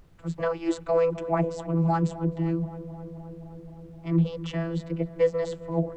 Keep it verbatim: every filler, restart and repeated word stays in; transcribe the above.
There's no use going twice when once would do. And he chose to get business forward.